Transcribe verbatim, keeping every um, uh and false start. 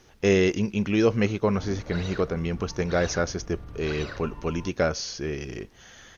eh, in- incluidos México. No sé si es que México también pues tenga esas este, eh, pol- políticas eh,